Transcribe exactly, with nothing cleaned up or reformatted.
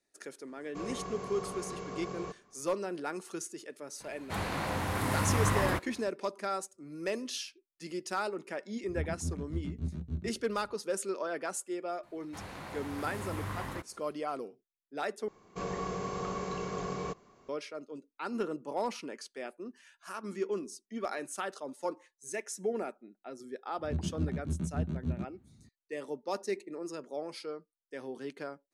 Kräftemangel nicht nur kurzfristig begegnen, sondern langfristig etwas verändern. Das hier ist der Küchenherde-Podcast Mensch, Digital und K I in der Gastronomie. Ich bin Markus Wessel, euer Gastgeber, und gemeinsam mit Patrick Scordialo, Leitung Deutschland und anderen Branchenexperten, haben wir uns über einen Zeitraum von sechs Monaten, also wir arbeiten schon eine ganze Zeit lang daran, der Robotik in unserer Branche, der HoReCa,